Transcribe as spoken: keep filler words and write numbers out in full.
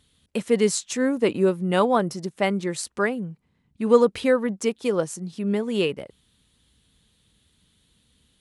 If it is true that you have no one to defend your spring, you will appear ridiculous and humiliated.